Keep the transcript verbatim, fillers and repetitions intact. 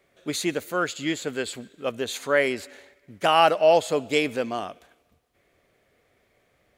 we see the first use of this, of this phrase, God also gave them up.